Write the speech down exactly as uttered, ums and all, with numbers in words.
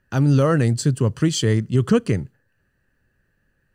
I'm learning to, to appreciate your cooking.